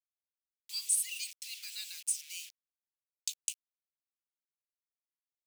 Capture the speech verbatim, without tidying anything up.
Mom, see leave three banana today.